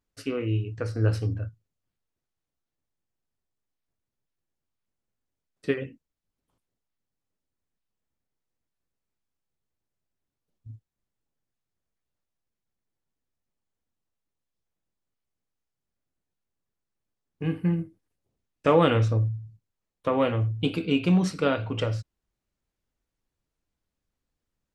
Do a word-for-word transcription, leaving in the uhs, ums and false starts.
y estás en la cinta. Sí, ujú. Está bueno eso, está bueno. ¿Y qué, y qué música escuchás?